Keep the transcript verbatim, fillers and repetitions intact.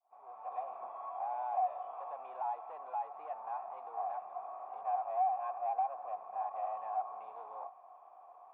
จะเร่งก็จะมีลายเส้นลายเสี้ยนนะให้ดูนะนี่นะแท้งาแท้ร้อยเปอร์เซ็นต์งาแท้นะครับนี่คือ